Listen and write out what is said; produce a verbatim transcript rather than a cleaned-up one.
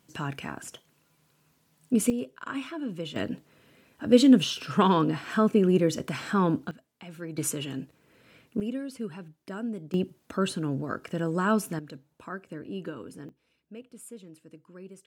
podcast. You see, I have a vision, a vision of strong, healthy leaders at the helm of every decision. Leaders who have done the deep personal work that allows them to park their egos and make decisions for the greatest